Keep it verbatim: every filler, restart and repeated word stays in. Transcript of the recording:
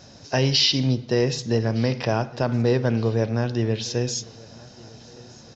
Haiximites de la Meca també van governar diverses.